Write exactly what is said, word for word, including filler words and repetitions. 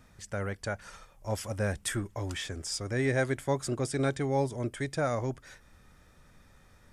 Director of the Two Oceans. So there you have it, folks. Nkosinathi Walls on Twitter. I hope